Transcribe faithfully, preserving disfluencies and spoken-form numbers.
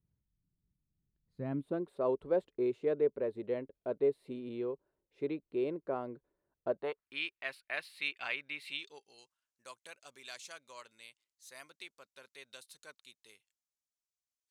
Samsung southwest Asia ਦੇ president ਅਤੇ CEO ਸ਼੍ਰੀ ਕੇਨ ਕਾਂਗ ਅਤੇ ਈ ਐੱਸ ਐੱਸ ਸੀ ਆਈ ਦੀ ਸੀਓਓ ਡਾਕਟਰ ਅਭਿਲਾਸ਼ਾ ਗੌਡ ਨੇ ਸਹਿਮਤੀ ਪੱਤਰ ਤੇ ਦਸਤਖਤ ਕੀਤੇ।